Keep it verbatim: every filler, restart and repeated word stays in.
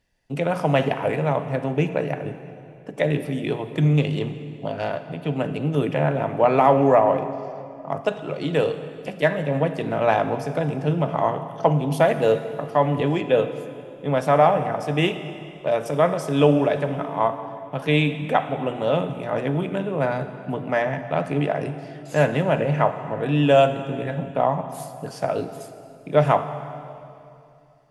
Cái đó không ai dạy cái đâu, theo tôi biết là vậy. Tất cả đều phải dựa vào kinh nghiệm, mà nói chung là những người đã làm qua lâu rồi, họ tích lũy được. Chắc chắn là trong quá trình họ làm cũng sẽ có những thứ mà họ không kiểm soát được, họ không giải quyết được, nhưng mà sau đó thì họ sẽ biết, và sau đó nó sẽ lưu lại trong họ, và khi gặp một lần nữa thì họ giải quyết nó rất là mượt mà đó, kiểu vậy. Nên là nếu mà để học mà để lên thì tôi nghĩ là không có thực sự. Chỉ có học